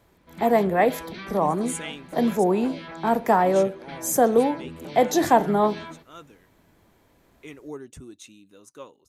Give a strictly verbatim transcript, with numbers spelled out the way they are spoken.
Er enghraifft, bron, yn fwy, ar gael, sylw, edrych arno. In order to achieve those goals.